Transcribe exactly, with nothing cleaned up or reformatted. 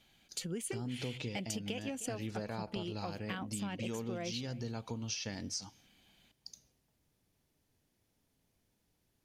to listen tanto che and to get yourself arriverà a, a parlare di biologia della conoscenza.